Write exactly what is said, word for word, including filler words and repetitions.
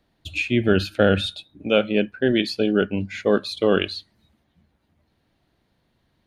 Cheever's first, though he had previously written short stories.